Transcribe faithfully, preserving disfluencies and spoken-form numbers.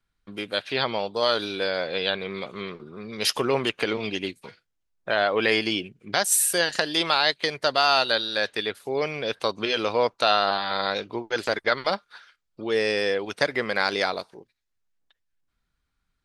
بيبقى فيها موضوع ال يعني م- م- مش كلهم بيتكلموا انجليزي. آه، قليلين. بس خليه معاك انت بقى على التليفون التطبيق اللي هو بتاع جوجل ترجمة و... وترجم من عليه على طول.